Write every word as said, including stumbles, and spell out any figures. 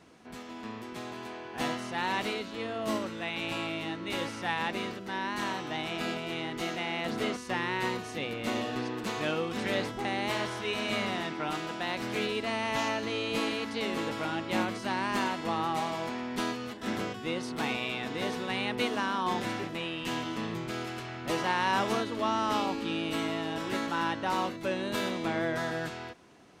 That side is your land, this side is my land, and as this sign says, no trespassing from the back street alley to the front yard sidewalk. This land, this land belongs to me. As I was walking with my dog Boomer,